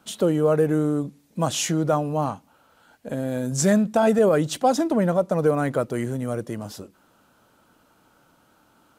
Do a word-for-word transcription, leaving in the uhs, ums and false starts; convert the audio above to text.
と言われる、まあ、集団は、えー、全体では いちパーセント もいなかったのではないかというふうに言われています。